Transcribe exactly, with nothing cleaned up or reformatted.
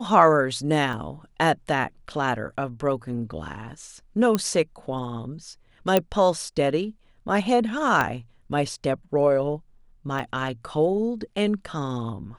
horrors now at that clatter of broken glass, no sick qualms, my pulse steady, my head high, my step royal, my eye cold and calm.